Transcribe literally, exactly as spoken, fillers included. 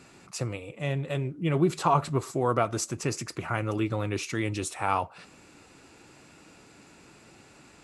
to me. And, and, you know, we've talked before about the statistics behind the legal industry and just how